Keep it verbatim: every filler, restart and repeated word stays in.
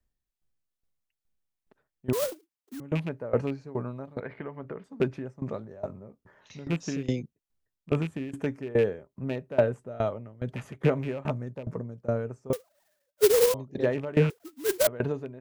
Igual, igual los metaversos sí se vuelven una... re- Es que los metaversos de hecho ya son realidad, ¿no? No sé si, Sí, no sé si viste que Meta está... Bueno, Meta se cambió a Meta por metaverso. Y hay varios metaversos en